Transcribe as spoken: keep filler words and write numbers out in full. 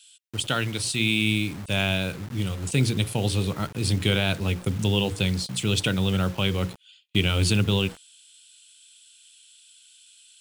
we're starting to see that, you know, the things that Nick Foles is, isn't good at, like the, the little things, it's really starting to limit our playbook. You know, his inability